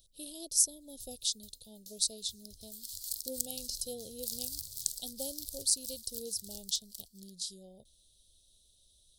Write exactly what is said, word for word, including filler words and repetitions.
He had some affectionate conversation with him, remained till evening, and then proceeded to his mansion at Nijiô.